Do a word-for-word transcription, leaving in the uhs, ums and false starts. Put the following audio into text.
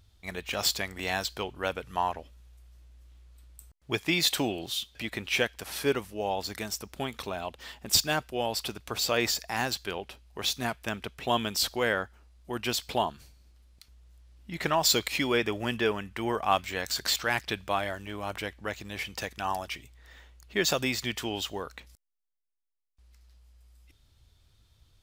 and adjusting the as-built Revit model. With these tools, you can check the fit of walls against the point cloud and snap walls to the precise as-built, or snap them to plumb and square, or just plumb. You can also Q A the window and door objects extracted by our new object recognition technology. Here's how these new tools work.